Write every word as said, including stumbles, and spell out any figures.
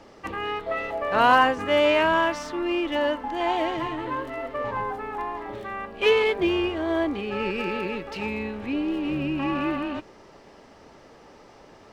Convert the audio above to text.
'cause they are sweeter than any honey to read.